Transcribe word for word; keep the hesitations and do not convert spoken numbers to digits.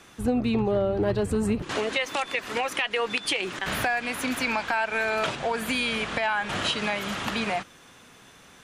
Zâmbim în această zi. Muncesc foarte frumos, ca de obicei. Să ne simțim măcar o zi pe an și noi bine.